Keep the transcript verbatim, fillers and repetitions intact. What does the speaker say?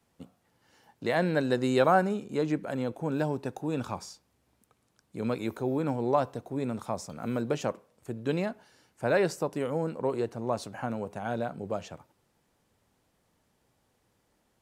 لأن الذي يراني يجب أن يكون له تكوين خاص يكونه الله تكوينا خاصا، أما البشر في الدنيا فلا يستطيعون رؤية الله سبحانه وتعالى مباشرة.